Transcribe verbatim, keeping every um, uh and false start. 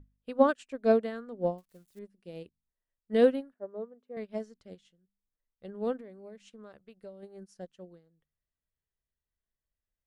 He watched her go down the walk and through the gate, noting her momentary hesitation and wondering where she might be going in such a wind.